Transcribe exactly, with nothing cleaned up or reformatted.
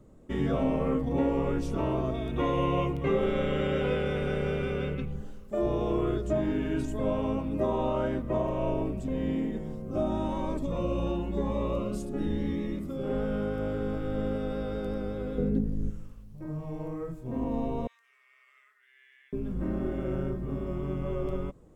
Our portion of bread, for 'tis from thy bounty that all must be fed. Our Father in heaven,